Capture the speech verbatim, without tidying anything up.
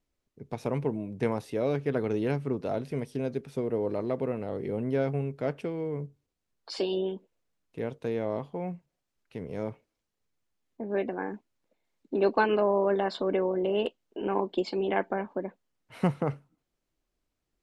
Pasaron por mu- demasiado, es que la cordillera es brutal. Si imagínate pues, sobrevolarla por un avión ya es un cacho, Sí, quedarte ahí abajo. Qué miedo. es verdad. Yo cuando la sobrevolé no quise mirar para afuera.